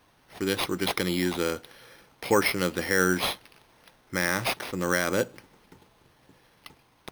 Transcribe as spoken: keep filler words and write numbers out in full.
For this, we're just going to use a portion of the hare's mask from the rabbit.